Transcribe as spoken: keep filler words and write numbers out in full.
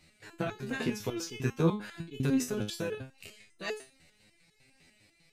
Tak, taki jest polski tytuł i to History cztery. To jest